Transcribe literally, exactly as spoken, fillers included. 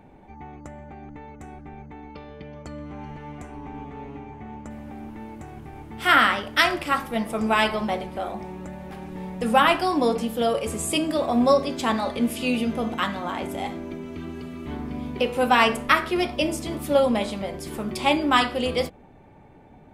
Hi, I'm Catherine from Rigel Medical. The Rigel Multiflow is a single or multi-channel infusion pump analyzer. It provides accurate instant flow measurements from ten microliters